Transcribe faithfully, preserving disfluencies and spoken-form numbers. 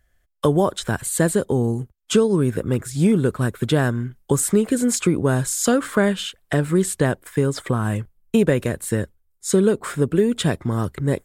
A watch that says it all, jewelry that makes you look like the gem, or sneakers and streetwear so fresh every step feels fly. eBay gets it. So look for the blue check mark next